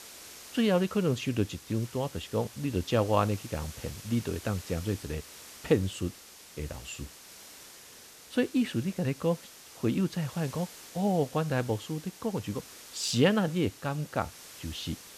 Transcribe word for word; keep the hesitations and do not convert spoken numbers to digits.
最后你可能收到一张单，就是讲，你就照我安尼去甲人骗，你就会当成做一个骗术的老师。所以意思你甲你讲，会友再发现讲，哦，原来牧师你讲的就讲，是安那你的感觉就是